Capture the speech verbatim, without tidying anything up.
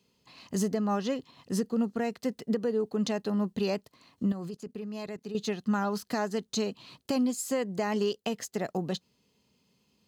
За да може законопроектът да бъде окончателно приет, но вице-премиерът Ричард Майлс каза, че те не са дали екстра обещания.